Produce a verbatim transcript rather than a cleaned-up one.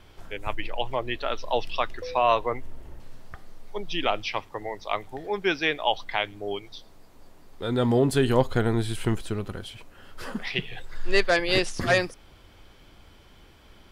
Den habe ich auch noch nicht als Auftrag gefahren. Und die Landschaft können wir uns angucken. Und wir sehen auch keinen Mond. In der Mond sehe ich auch keinen, es ist fünfzehn Uhr dreißig. Ne, bei mir ist zweiundzwanzig.